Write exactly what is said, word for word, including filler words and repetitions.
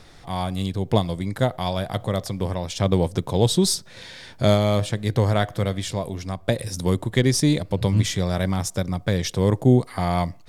a nie je to úplná novinka, ale akorát som dohral Shadow of the Colossus. Uh, však je to hra, ktorá vyšla už na pé es dva kedysi a potom mm. vyšiel remaster na pé es štyri a